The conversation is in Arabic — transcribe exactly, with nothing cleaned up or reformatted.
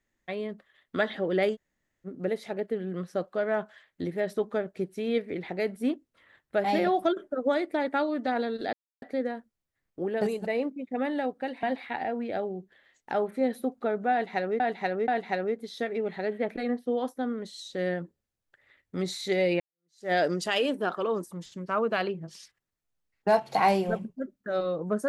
معين، ملح قليل، بلاش حاجات المسكرة اللي فيها سكر كتير، الحاجات دي. فتلاقي ايوه هو خلاص هو هيطلع يتعود على الأكل ده. ولو ي- ده بالظبط. يمكن كمان لو كل مالحة قوي أو أو فيها سكر بقى، الحلويات الحلويات الحلويات الشرقي والحاجات دي، هتلاقي نفسه هو أصلا مش مش يعني مش مش عايزها خلاص، مش متعود عليها. بالظبط ايوه. فبسطت